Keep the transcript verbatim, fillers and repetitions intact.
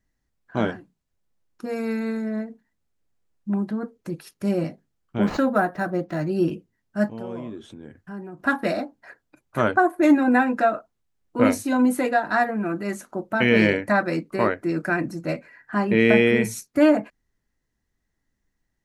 はい。はい。で、戻ってきて、おはい。蕎麦食べたり、あああ、いいでと、すね。あの、パフェはい。パフェのなんか、美はい。味しいお店があるので、そこパフェええ、食べてっはい。ていう感じで、はい、一泊ええ、して、